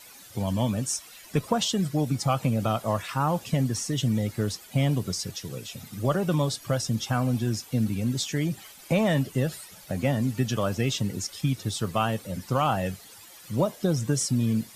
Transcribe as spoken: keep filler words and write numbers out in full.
couple of moments. The questions we'll be talking about are how can decision makers handle the situation? What are the most pressing challenges in the industry? And if, again, digitalization is key to survive and thrive, what does this mean